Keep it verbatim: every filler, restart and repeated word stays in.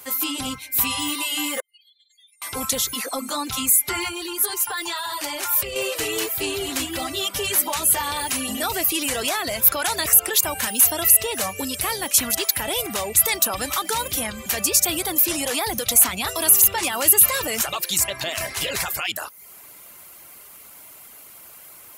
Fili, fili, uczesz ich ogonki, stylizuj wspaniale. Fili, fili, koniki z włosami. Nowe Fili Royale w koronach z kryształkami Swarowskiego. Unikalna księżniczka Rainbow z tęczowym ogonkiem. dwadzieścia jeden Fili Royale do czesania oraz wspaniałe zestawy. Zabawki z E P R. Wielka frajda.